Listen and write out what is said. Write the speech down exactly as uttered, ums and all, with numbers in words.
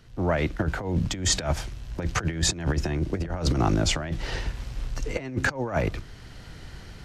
write or co-do stuff, like produce and everything with your husband on this, right? And co-write.